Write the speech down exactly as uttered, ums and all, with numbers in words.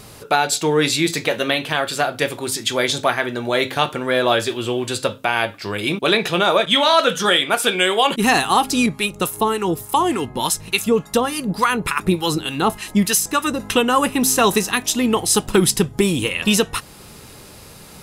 Bad stories used to get the main characters out of difficult situations by having them wake up and realise it was all just a bad dream. Well, in Klonoa, you are the dream. That's a new one. Yeah, after you beat the final, final boss, if your dying grandpappy wasn't enough, you discover that Klonoa himself is actually not supposed to be here. He's a